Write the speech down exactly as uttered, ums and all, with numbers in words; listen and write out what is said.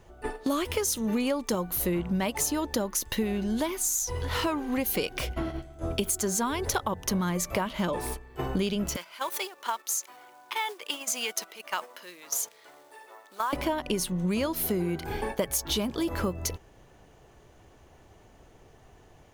Lyca's real dog food makes your dog's poo less horrific. It's designed to optimise gut health, leading to healthier pups and easier to pick up poos. Lyca is real food that's gently cooked